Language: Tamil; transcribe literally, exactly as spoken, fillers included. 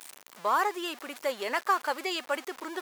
பாரதியை பிடித்த எனக்கா கவிதையை படித்து புரிந்து